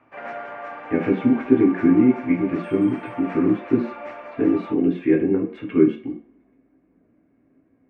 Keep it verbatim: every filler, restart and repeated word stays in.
Er versuchte den König wegen des vermuteten Verlustes seines Sohnes Ferdinand zu trösten.